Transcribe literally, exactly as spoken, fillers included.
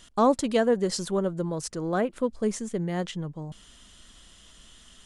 Altogether, this is one of the most delightful places imaginable.